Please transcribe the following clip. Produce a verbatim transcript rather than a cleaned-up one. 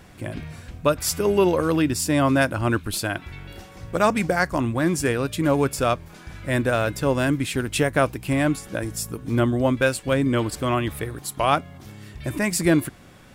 weekend. But still a little early to say on that one hundred percent. But I'll be back on Wednesday, let you know what's up. And uh, until then, be sure to check out the cams. That's the number one best way to know what's going on in your favorite spot. And thanks again for